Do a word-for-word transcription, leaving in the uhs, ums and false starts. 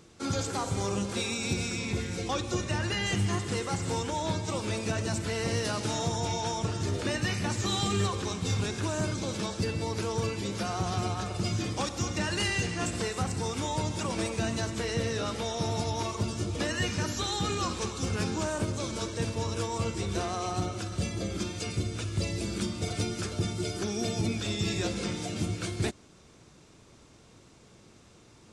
Está por ti, hoy tú te alejas, te vas con otro, me engañaste, amor. Me dejas solo con tus recuerdos, no te podré olvidar. Hoy tú te alejas, te vas con otro, me engañaste, amor. Me dejas solo con tus recuerdos, no te podré olvidar. Un día